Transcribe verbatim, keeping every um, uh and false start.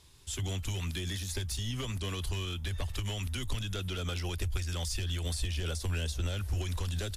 Second tour des législatives. Dans notre département, deux candidates de la majorité présidentielle iront siéger à l'Assemblée nationale pour une candidate